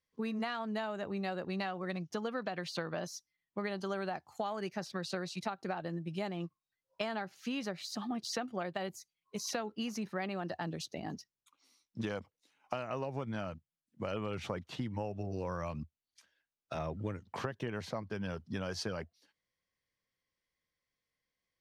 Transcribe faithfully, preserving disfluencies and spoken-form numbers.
we now know that we know that we know we're going to deliver better service. We're going to deliver that quality customer service you talked about in the beginning. And our fees are so much simpler that it's it's so easy for anyone to understand. Yeah. I, I love when, uh, whether it's like T-Mobile or um, uh, when Cricket or something, uh, you know, I say like,